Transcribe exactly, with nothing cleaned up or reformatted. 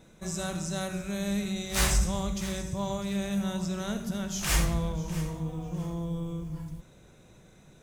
زر ذره‌ای از خاک پای حضرتش را